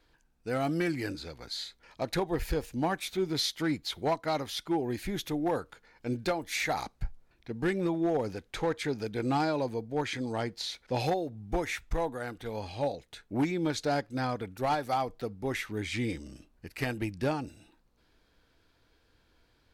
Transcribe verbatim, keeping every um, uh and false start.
There are millions of us. October fifth, march through the streets, walk out of school, refuse to work, and don't shop. To bring the war, the torture, the denial of abortion rights, the whole Bush program to a halt. We must act now to drive out the Bush regime. It can be done.